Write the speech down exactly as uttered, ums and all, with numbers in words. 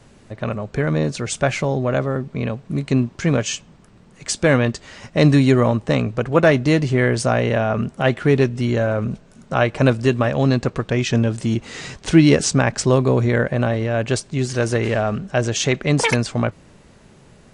like, I don't know, pyramids or special, whatever, you know, you can pretty much experiment and do your own thing. But what I did here is I um, I created the um, I kind of did my own interpretation of the three D S Max logo here, and I uh, just used it as a um, as a shape instance for my